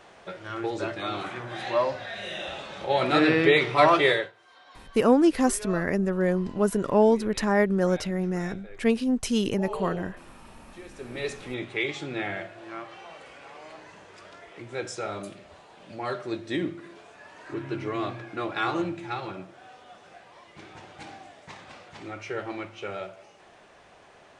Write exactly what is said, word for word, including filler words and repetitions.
Now pulls it down. As well. Oh, another big, big huck here. The only customer in the room was an old, retired military man, drinking tea in a corner. Just a miscommunication there. Yeah. I think that's um, Mark Leduc with the drop. No, Alan Cowan. I'm not sure how much uh,